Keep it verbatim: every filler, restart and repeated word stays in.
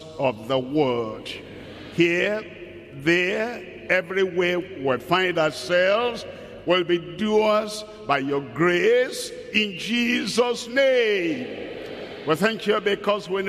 of the world. Here, there, everywhere we find ourselves, will be doers by your grace in Jesus' name. We thank you because we